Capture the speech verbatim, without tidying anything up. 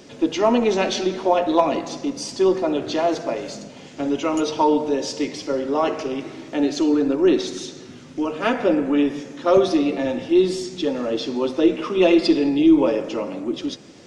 The drumming is actually quite light. It's still kind of jazz-based, and the drummers hold their sticks very lightly, and it's all in the wrists. What happened with Cozy and his generation was they created a new way of drumming, which was